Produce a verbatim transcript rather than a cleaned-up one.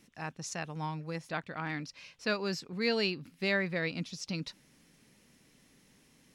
at the set along with Doctor Irons. So it was really very, very interesting to